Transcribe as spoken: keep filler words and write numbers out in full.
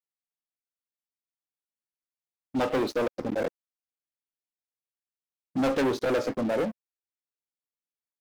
¿No te gustó la secundaria? ¿No te gustó la secundaria?